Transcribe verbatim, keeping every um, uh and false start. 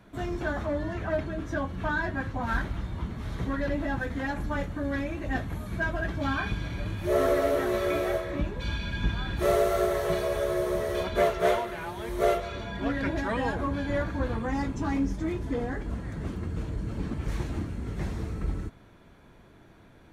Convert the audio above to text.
Things are only open till five o'clock. We're going to have a gaslight parade at seven o'clock. We're going to have dancing. We're going to have that over there for the Ragtime Street Fair.